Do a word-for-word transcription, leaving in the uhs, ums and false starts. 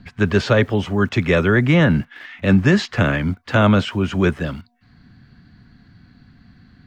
the disciples were together again, and this time Thomas was with them.